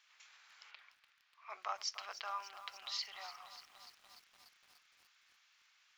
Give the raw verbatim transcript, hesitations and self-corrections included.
аббатство даунтон сериал